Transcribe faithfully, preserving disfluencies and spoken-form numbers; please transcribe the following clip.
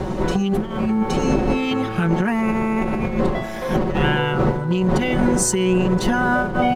nineteen hundred, down in Tennessee, China.